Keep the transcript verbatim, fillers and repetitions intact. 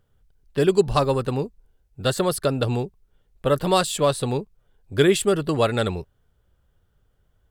తెలుగు భాగవతము దశమ స్కంధము ప్రథమాశ్వాసము గ్రీష్మఋతు వర్ణనము